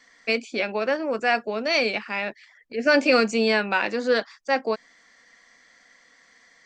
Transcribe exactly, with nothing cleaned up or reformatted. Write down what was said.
没体验过，但是我在国内还也算挺有经验吧，就是在国